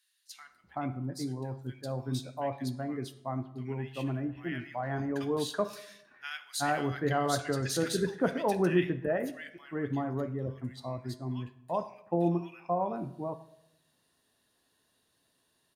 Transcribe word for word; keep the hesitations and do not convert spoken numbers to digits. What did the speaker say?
Time permitting, we'll also delve into Arsene Wenger's plans for world domination and biennial World Cup. Uh, we'll see how that goes. So to discuss it all with me today, three of my regular compadres on this pod. Paul McFarlane, welcome.